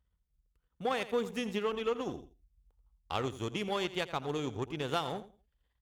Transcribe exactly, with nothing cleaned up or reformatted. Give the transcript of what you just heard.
মই একৈশ দিন জিৰণি ল'লো, আৰু যদি মই এতিয়া কামলৈ উভতি নাযাওঁ